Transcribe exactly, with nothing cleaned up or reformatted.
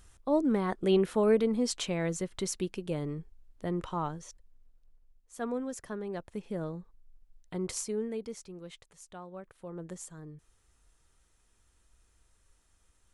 Old Matt leaned forward in his chair as if to speak again, then paused. Someone was coming up the hill, and soon they distinguished the stalwart form of the son.